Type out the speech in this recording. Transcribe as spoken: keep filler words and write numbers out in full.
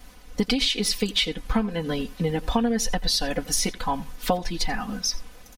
The dish is featured prominently in an eponymous episode of the sitcom Fawlty Towers.